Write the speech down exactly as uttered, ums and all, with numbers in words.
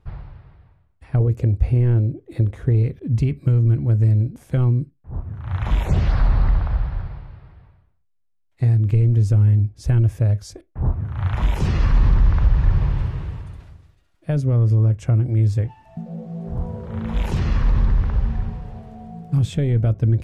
how we can pan and create deep movement within film and game design, sound effects, as well as electronic music. I'll show you about the